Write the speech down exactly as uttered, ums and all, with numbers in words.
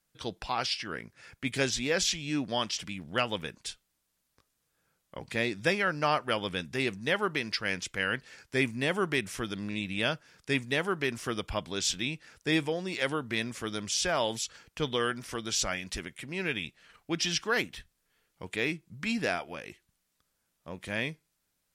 posturing because the S C U wants to be relevant. Okay, they are not relevant. They have never been transparent. They've never been for the media. They've never been for the publicity. They have only ever been for themselves to learn for the scientific community, which is great. Okay, be that way. Okay,